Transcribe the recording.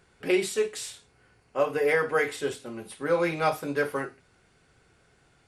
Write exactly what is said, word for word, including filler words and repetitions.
Basics of the air brake system. It's really nothing different